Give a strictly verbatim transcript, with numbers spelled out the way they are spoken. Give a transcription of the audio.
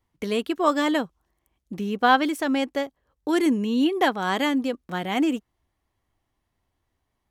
ട്ടിലേക്ക് പോകാലോ. ദീപാവലി സമയത്ത് ഒരു നീണ്ട വാരാന്ത്യം വരാനിരി